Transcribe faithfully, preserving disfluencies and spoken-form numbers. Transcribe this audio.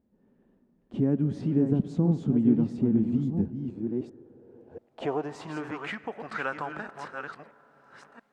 qui adoucit les absences au milieu d'un ciel vide, qui redessine le vécu pour contrer la tempête.